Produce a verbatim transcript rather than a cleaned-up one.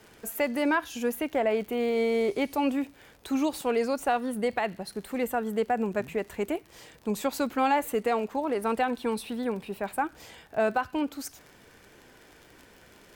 Cette démarche, je sais qu'elle a été étendue toujours sur les autres services d'EHPAD, parce que tous les services d'EHPAD n'ont pas pu être traités. Donc sur ce plan-là, c'était en cours. Les internes qui ont suivi ont pu faire ça. Euh, par contre, tout ce qui